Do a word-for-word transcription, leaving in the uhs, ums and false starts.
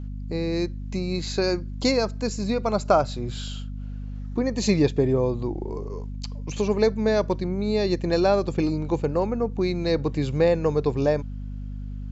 ε, τις, ε, και αυτές τις δύο επαναστάσεις που είναι της ίδιας περίοδου. Ωστόσο βλέπουμε από τη μία για την Ελλάδα το φιλελληνικό φαινόμενο που είναι εμποτισμένο με το βλέμμα